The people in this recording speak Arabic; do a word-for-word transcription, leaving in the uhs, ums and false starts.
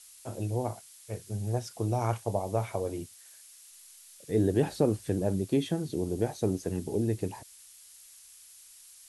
أ اللي هو أ الناس كلّها عارفة بعضها حواليه. اللي بيحصل في الapplications واللي بيحصل زي ما باقول لِك الح